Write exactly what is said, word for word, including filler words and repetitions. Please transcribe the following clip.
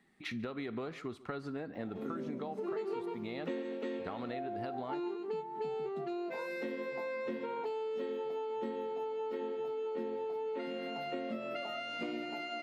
W. Bush was president and the Persian Gulf crisis began, dominated the headline.